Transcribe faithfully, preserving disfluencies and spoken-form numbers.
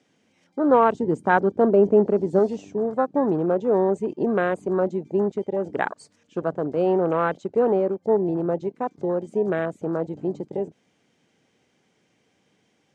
No norte do estado também tem previsão de chuva com mínima de onze e máxima de vinte e três graus. Chuva também no norte pioneiro com mínima de quatorze e máxima de vinte e três graus.